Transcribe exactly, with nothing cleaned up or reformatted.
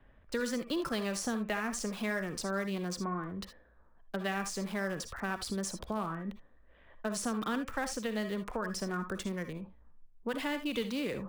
There was an inkling of some vast inheritance already in his mind, a vast inheritance perhaps misapplied, of some unprecedented importance and opportunity. What have you to do?